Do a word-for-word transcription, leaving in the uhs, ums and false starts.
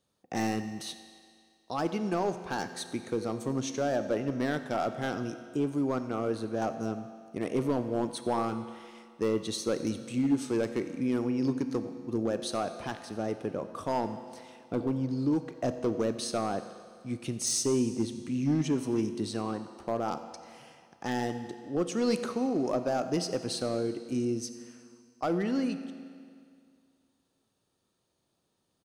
And I didn't know of PACs because I'm from Australia, but in America, apparently everyone knows about them. You know, everyone wants one. They're just like these beautifully, like, you know, when you look at the, the website, pax vapor dot com, like when you look at the website, you can see this beautifully designed product. And what's really cool about this episode is I really